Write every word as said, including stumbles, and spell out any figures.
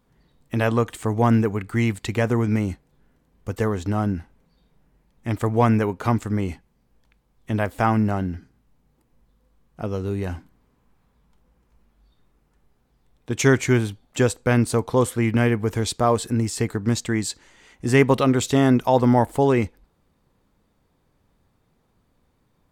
And I looked for one that would grieve together with me, but there was none, and for one that would comfort me, and I found none. Alleluia. The Church, who has just been so closely united with her spouse in these sacred mysteries, is able to understand all the more fully